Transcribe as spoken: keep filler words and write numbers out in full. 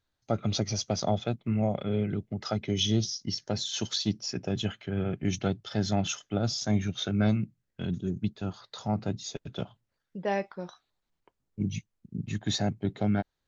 Pas comme ça que ça se passe. En fait, moi, euh, le contrat que j'ai, c- il se passe sur site, c'est-à-dire que je dois être présent sur place cinq jours semaine, euh, de huit heures trente à dix-sept heures. D'accord. Du, du coup, c'est un peu comme un